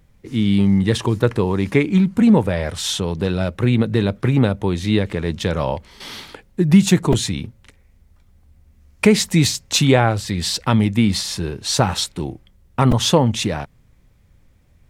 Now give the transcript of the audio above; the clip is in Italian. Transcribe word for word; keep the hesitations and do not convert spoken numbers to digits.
gli ascoltatori che il primo verso della prima, della prima poesia che leggerò dice così: Chestis ciasis amidis sastu, annosontia.